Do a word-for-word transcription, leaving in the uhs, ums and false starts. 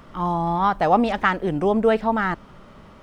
อ๋อแต่ว่ามีอาการอื่นร่วมด้วยเข้ามา